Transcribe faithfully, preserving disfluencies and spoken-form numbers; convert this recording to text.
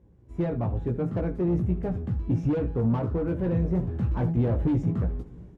bajo ciertas características y cierto marco de referencia, actividad física.